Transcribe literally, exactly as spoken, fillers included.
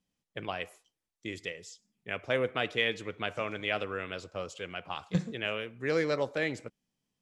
in life these days. You know, play with my kids with my phone in the other room as opposed to in my pocket. You know, really little things, but